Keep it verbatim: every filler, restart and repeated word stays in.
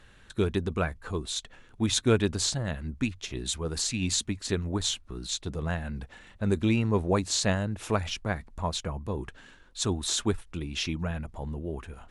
skirted the black coast. We skirted the sand beaches where the sea speaks in whispers to the land, and the gleam of white sand flashed back past our boat. So swiftly she ran upon the water.